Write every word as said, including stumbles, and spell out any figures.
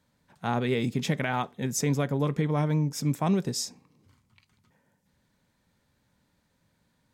Uh, but yeah, you can check it out. It seems like a lot of people are having some fun with this.